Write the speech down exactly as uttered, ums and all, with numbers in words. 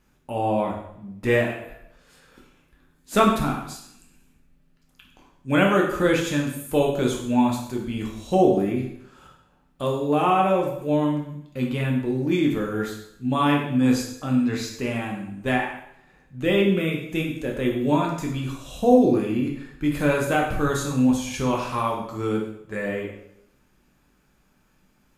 are dead. Sometimes, whenever a Christian focus wants to be holy, a lot of born-again believers might misunderstand that. They may think that they want to be holy because that person wants to show how good they